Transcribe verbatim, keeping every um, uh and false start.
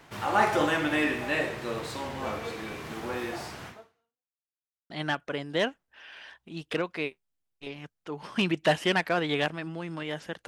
I like the laminated neck though so much. The, the way it's... En aprender, y creo que eh, tu invitación acaba de llegarme muy muy acertada.